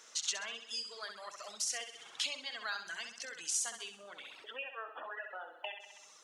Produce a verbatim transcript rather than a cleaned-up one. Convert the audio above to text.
Giant Eagle in North Olmsted came in around nine thirty Sunday morning. We have a report of an ex